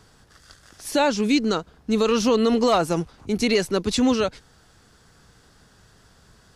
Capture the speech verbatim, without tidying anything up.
Сажу видно невооруженным глазом. Интересно, почему же